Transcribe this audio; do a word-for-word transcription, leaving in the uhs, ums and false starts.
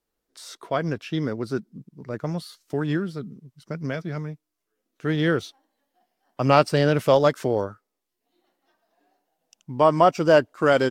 it's quite an achievement. Was it like almost four years that you spent in Matthew? How many? Three years. I'm not saying that it felt like four, but much of that credit